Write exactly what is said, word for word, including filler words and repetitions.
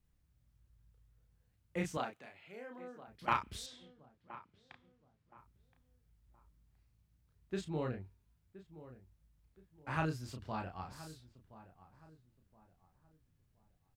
It's like the hammer like drops. Like drops. Drops. This morning, this morning, this morning, how does this apply to us? How does this apply to us? How does this apply to us? How does this apply to us?